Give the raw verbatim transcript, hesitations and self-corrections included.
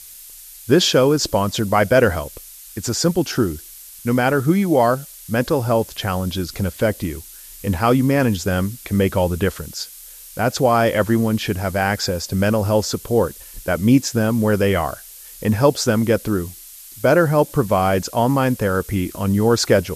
This show is sponsored by BetterHelp. It's a simple truth. No matter who you are, mental health challenges can affect you, and how you manage them can make all the difference. That's why everyone should have access to mental health support that meets them where they are and helps them get through. BetterHelp provides online therapy on your schedule.